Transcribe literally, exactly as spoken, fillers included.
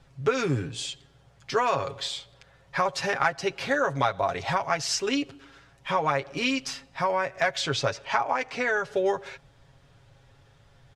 booze, drugs, how ta- I take care of my body, how I sleep, how I eat, how I exercise, how I care for